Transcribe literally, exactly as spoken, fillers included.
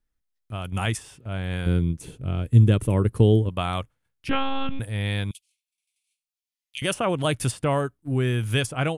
uh, nice and uh, in-depth article about John. And I guess I would like to start with this. I don't